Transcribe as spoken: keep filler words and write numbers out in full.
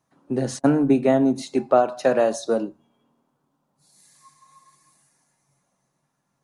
The sun began its departure as well.